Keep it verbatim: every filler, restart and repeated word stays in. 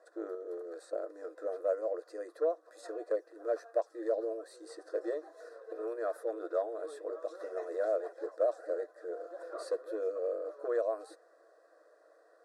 Parce que ça met un peu en valeur le territoire. Puis c'est vrai qu'avec l'image Parc du Verdon aussi, c'est très bien. On est à fond dedans hein, sur le partenariat avec le parc, avec euh, cette euh, cohérence.